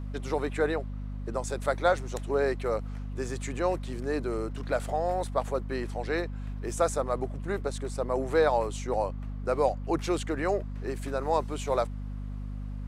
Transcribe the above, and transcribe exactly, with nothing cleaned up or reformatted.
J'ai toujours vécu à Lyon. Et dans cette fac-là, je me suis retrouvé avec euh, des étudiants qui venaient de toute la France, parfois de pays étrangers. Et ça, ça m'a beaucoup plu parce que ça m'a ouvert sur euh, d'abord autre chose que Lyon et finalement un peu sur la